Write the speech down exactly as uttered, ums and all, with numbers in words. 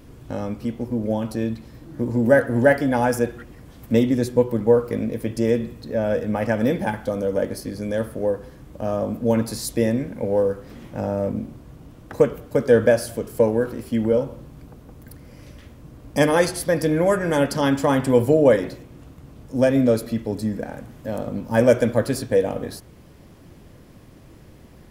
um, people who wanted, who, who, rec who recognized that maybe this book would work, and if it did, uh, it might have an impact on their legacies, and therefore um, wanted to spin or um, put, put their best foot forward, if you will. And I spent an inordinate amount of time trying to avoid letting those people do that. Um, I let them participate, obviously.